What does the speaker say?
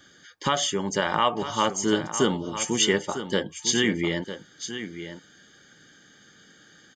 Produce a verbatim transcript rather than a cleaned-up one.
它使用在阿布哈兹字母书写法等之语言。